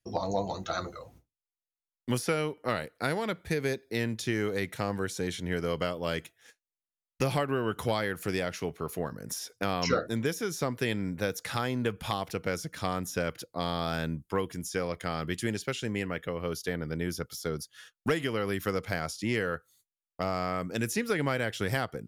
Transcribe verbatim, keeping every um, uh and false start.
a long, long, long time ago. Well, so, all right. I want to pivot into a conversation here, though, about like the hardware required for the actual performance. Um, sure. And this is something that's kind of popped up as a concept on Broken Silicon between especially me and my co-host Dan in the news episodes regularly for the past year. Um, and it seems like it might actually happen.